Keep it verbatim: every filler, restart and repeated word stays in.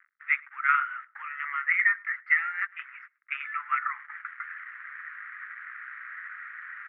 decorada con la madera tallada en estilo barroco.